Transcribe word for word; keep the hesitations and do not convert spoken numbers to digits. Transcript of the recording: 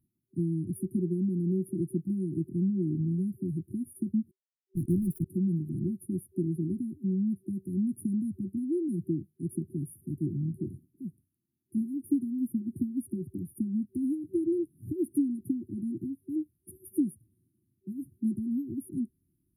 Øh, og så kan det være, at man er nødt til at etablere et område mere for at have plads til dem. Og ellers så kan man jo være nødt til at spille sig lidt af nogle af de gamle planter, der bliver ved med at gå og tage plads for det område. Det er altid det, man siger, at planteskiftet siger, at det her er en helt stil natur, og det er fantastisk. Ja, men den her også